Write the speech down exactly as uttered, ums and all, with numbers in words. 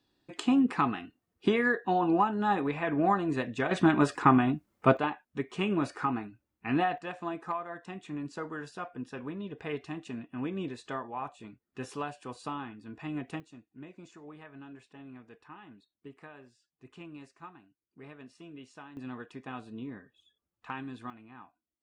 the king coming. Here on one night we had warnings that judgment was coming, but that the king was coming. And that definitely caught our attention and sobered us up and said we need to pay attention and we need to start watching the celestial signs and paying attention, making sure we have an understanding of the times because the king is coming. We haven't seen these signs in over two thousand years. Time is running out.